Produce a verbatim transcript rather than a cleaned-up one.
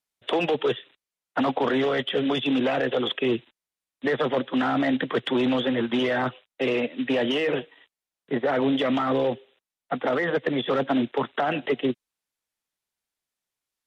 Tumbo, pues han ocurrido hechos muy similares a los que desafortunadamente pues tuvimos en el día eh, de ayer. Les hago un llamado a través de esta emisora tan importante que